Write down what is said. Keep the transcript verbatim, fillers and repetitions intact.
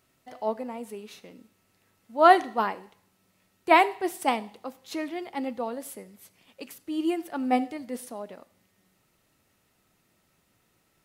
Organization. Worldwide, ten percent of children and adolescents experience a mental disorder.